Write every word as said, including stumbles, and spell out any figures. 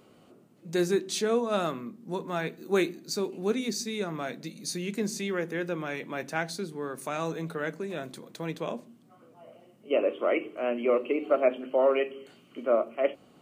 Does it show um what my wait? So what do you see on my? Do you, so you can see right there that my, my taxes were filed incorrectly on twenty twelve. Yeah, that's right. And your case file has been forwarded to the